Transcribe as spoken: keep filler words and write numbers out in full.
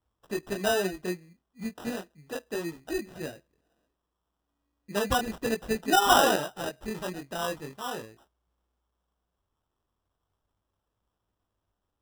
to, to know that you can't get those digs yet. Nobody's going to take your car at two hundred thousand dollars.